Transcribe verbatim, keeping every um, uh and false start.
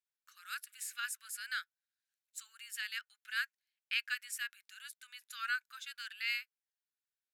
खरोच विस्वास बसना. चोरी जाल्या उपरांत एका दिसा भितरूच तुमी चोरांक कशे धरले?